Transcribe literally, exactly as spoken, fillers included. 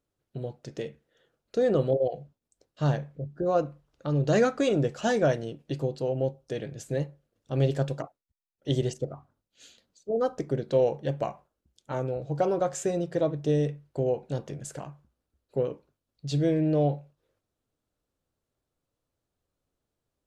思ってて。というのも、はい、僕はあの大学院で海外に行こうと思ってるんですね。アメリカとかイギリスとか。そうなってくると、やっぱあの他の学生に比べて、こう、なんていうんですか、こう、自分の